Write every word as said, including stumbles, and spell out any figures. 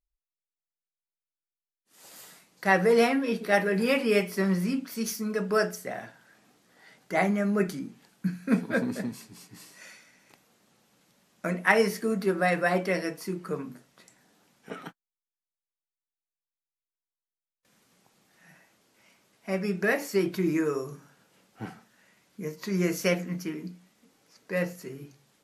Karl Wilhelm, ich gratuliere dir zum siebzigsten Geburtstag. Deine Mutti. Und alles Gute bei weiterer Zukunft. Happy birthday to you. It's to your seventieth birthday.